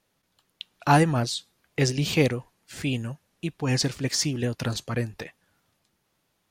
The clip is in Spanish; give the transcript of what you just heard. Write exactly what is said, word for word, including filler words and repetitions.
Además, es ligero, fino y puede ser flexible o transparente.